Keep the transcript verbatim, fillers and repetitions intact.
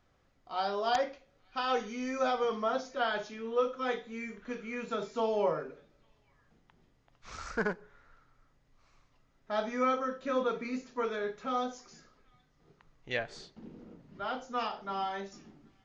I like how you have a mustache. You look like you could use a sword. Have you ever killed a beast for their tusks? Yes. That's not nice.